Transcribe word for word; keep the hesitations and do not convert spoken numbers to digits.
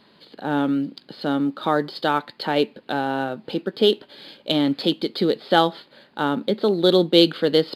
um, some cardstock type uh, paper tape and taped it to itself. Um, it's a little big for this